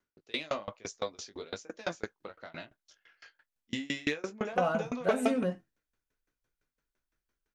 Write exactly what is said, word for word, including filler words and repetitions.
Tem a questão da segurança, é tensa aqui pra cá, né? E as mulheres claro, andando... Brasil, né?